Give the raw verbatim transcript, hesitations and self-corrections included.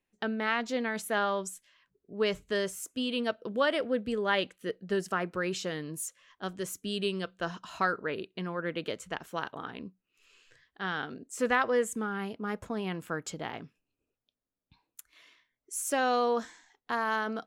imagine ourselves with the speeding up, what it would be like, the, those vibrations of the speeding up the heart rate in order to get to that flat line. Um, so that was my, my plan for today. So um,